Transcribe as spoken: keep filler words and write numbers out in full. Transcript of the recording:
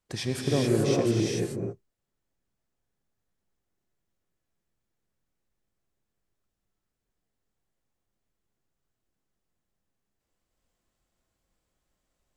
انت شايف كده ولا مش شايف كده؟